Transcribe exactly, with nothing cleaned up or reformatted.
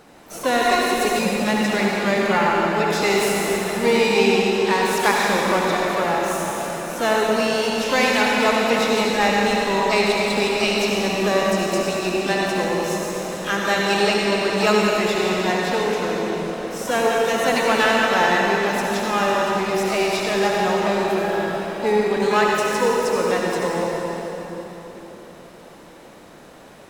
Service is a youth mentoring programme which is really a special project for us. So we train up young visually impaired people aged between eighteen and thirty to be youth mentors, and then we link them with younger visually impaired children. So if there's anyone out there who has a child who's aged eleven or over who would like to talk to a mentor,